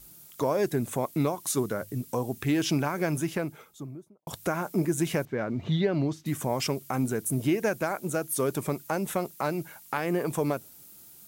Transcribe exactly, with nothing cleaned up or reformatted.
Gold in Fort Knox oder in europäischen Lagern sichern, so müssen auch Daten gesichert werden. Hier muss die Forschung ansetzen. Jeder Datensatz sollte von Anfang an eine Information